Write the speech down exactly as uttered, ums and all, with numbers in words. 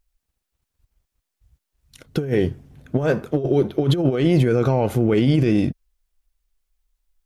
对，我很我我我就唯一觉得高尔夫唯一的